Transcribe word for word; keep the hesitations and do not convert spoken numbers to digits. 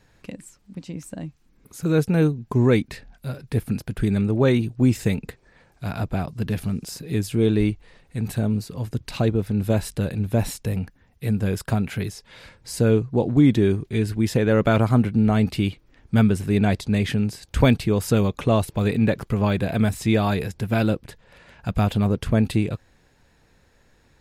would you say? So there's no great uh, difference between them. The way we think uh, about the difference is really in terms of the type of investor investing in those countries. So what we do is we say there are about one hundred ninety members of the United Nations, twenty or so are classed by the index provider M S C I as developed, about another twenty are